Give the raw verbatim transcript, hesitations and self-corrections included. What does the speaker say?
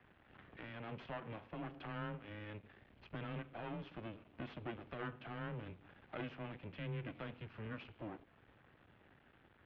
and I'm starting my fourth term, and it's been unopposed for the, this will be the third term, and I just want to continue to thank you for your support.